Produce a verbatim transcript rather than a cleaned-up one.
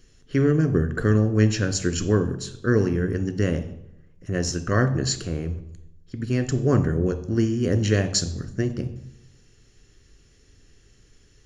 He remembered Colonel Winchester's words earlier in the day, and as the darkness came, he began to wonder what Lee and Jackson were thinking.